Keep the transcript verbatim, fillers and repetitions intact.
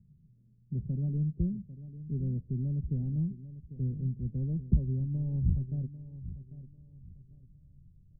de ser valiente y de decirle a los ciudadanos que entre todos podíamos sacar